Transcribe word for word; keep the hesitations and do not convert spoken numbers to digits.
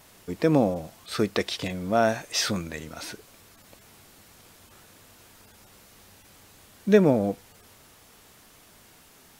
おいてもそういった危険は潜んでいます。でも